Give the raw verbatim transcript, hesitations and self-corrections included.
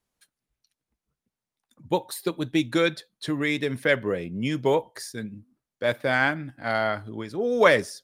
Books that would be good to read in February. New books, and Beth Ann, uh, who is always